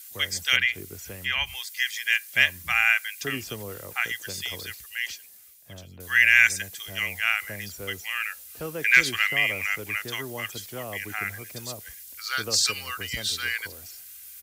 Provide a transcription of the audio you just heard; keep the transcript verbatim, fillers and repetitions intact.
quick study. The same, he almost gives you that vet um, vibe in terms similar of how he receives information, which and is a great uh, asset to a young guy, man. He's a quick learner. Tell that kid who shot us that if he ever wants a job, we can hook him up with us in a percentage, of course.